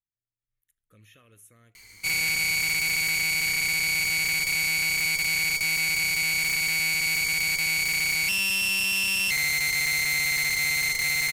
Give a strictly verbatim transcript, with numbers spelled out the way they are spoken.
Comme Charles cinq.